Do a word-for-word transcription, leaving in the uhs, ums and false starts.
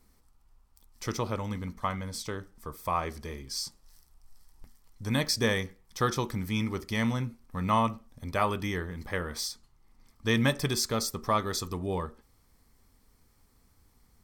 Churchill had only been Prime Minister for five days. The next day, Churchill convened with Gamelin, Renaud, and Daladier in Paris. They had met to discuss the progress of the war.